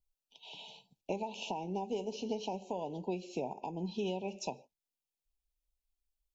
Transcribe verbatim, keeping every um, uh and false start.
Efallai na fydd y llinellau ffôn yn gweithio am yn hir eto.